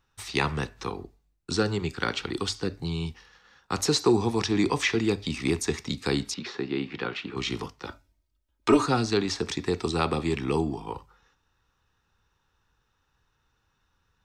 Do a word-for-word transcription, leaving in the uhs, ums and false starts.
Fiametou. Za nimi kráčeli ostatní a cestou hovořili o všelijakých věcech týkajících se jejich dalšího života. Procházeli se při této zábavě dlouho.